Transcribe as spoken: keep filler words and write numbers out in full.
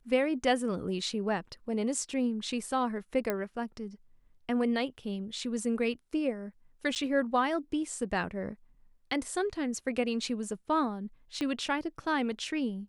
Very desolately she wept when in a stream she saw her figure reflected, and when night came she was in great fear, for she heard wild beasts about her, and sometimes forgetting she was a fawn, she would try to climb a tree,